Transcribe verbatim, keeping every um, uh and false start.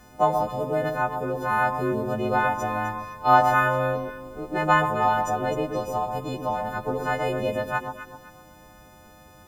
ขอขอโทษด้วยนะครับคุณลูกค้าคือพอดีว่าจะเอ่อทางแม่บ้านของเราอาจจะไม่ได้ตรวจสอบให้ดีก่อนนะครับคุณลูกค้าใจเย็นนะครับ